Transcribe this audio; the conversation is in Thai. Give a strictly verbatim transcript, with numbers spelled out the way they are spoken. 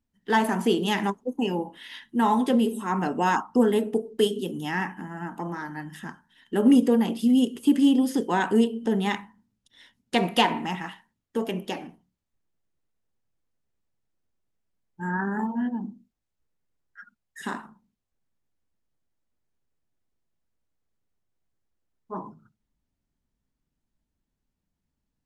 ลายสังสีเนี่ยน้องก็เซลล์น้องจะมีความแบบว่าตัวเล็กปุ๊กปิ๊กอย่างเงี้ยอ่าประมาณนั้นค่ะแล้วมีตัวไหนที่พี่ที่พี่รู้สึกว่าเอ้ยตัวเนี้ยแก่นแก่นไหมคะตัวแก่นแก่นอ่าค่ะอ๋อ